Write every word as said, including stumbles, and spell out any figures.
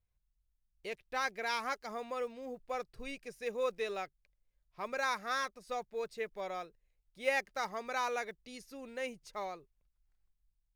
एकटा ग्राहक हमर मुँह पर थूकि सेहो देलक। हमरा हाथसँ पोछय पड़ल किएक तँ हमरा लग टिश्यू नहि छल।